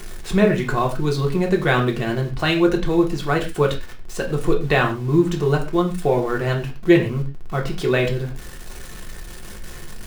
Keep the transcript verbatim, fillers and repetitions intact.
Smerdyakov, who was looking at the ground again and playing with the toe with his right foot, set the foot down, moved the left one forward, and, grinning, articulated,